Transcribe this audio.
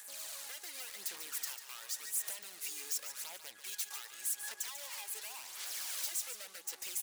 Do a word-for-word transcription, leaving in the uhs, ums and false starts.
Whether you're into rooftop bars with stunning views or vibrant beach parties, Pattaya has it all. Just remember to pace